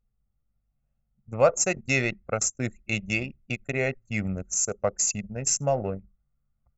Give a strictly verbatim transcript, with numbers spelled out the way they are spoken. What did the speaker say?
двадцать девять простых идей и креативных с эпоксидной смолой